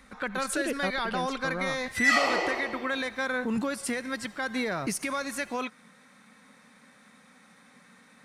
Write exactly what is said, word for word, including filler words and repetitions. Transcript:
Cutter से इसमें आटा होल करके फिर दो गत्ते के टुकड़े लेकर उनको इस छेद में चिपका दिया। इसके बाद इसे खोल